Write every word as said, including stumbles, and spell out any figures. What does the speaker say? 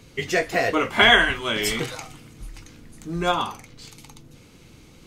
Eject head. But apparently... not.